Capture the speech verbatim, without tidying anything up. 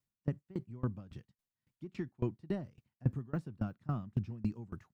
that fit your budget. Get your quote today at Progressive dot com to join the over